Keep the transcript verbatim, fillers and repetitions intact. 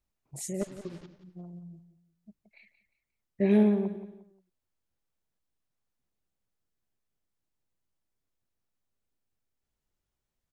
すごい。うん。